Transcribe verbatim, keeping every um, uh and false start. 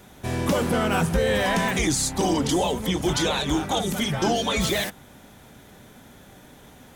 Cortando as B R. Estúdio ao vivo diário com Fiduma e Jack.